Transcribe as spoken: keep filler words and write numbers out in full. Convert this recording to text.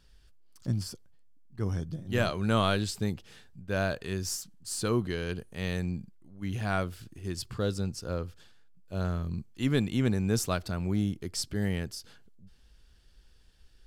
And so, go ahead, Dan. Yeah, no, I just think that is so good. And we have his presence of, um, even, even in this lifetime, we experience